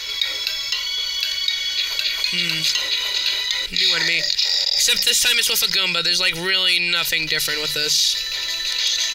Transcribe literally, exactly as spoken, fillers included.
Hmm. New enemy. Except this time it's with a Goomba. There's like really nothing different with this.